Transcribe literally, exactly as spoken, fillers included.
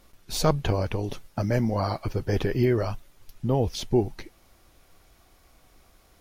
Subtitled "A Memoir of a Better Era", North's book.